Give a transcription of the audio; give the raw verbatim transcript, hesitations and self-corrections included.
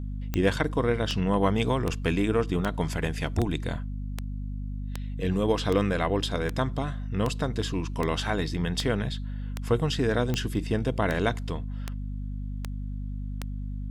y dejar correr a su nuevo amigo los peligros de una conferencia pública. El nuevo salón de la Bolsa de Tampa, no obstante sus colosales dimensiones, fue considerado insuficiente para el acto,